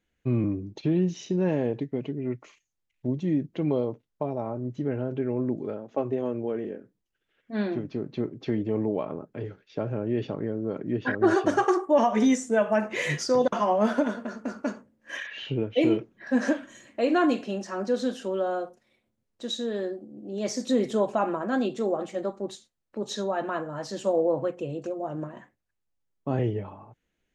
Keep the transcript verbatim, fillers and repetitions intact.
嗯，其实现在这个这个厨厨具这么发达，你基本上这种卤的放电饭锅里就嗯，就就就已经卤完了。哎呦，想想越想越饿，越想越香。不好意思啊，把你说的好。是的，哎，是的。哎，那你平常就是除了，就是你也是自己做饭嘛？那你就完全都不吃不吃外卖吗？还是说偶尔会点一点外卖啊？哎呀。